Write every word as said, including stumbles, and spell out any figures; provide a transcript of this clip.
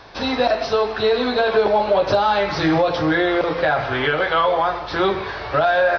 See that so clearly, we're going to do it one more time so you watch real carefully. Here we go, one, two, right.